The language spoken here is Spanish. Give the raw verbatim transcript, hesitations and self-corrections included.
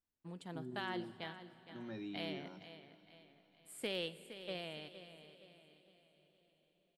mucha nostalgia. Uh, no me digas. Eh, sí, eh,